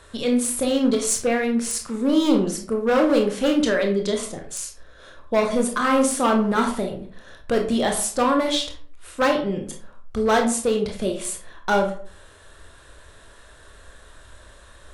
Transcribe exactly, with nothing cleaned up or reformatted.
The insane, despairing screams growing fainter in the distance, while his eyes saw nothing but the astonished, frightened, blood-stained face of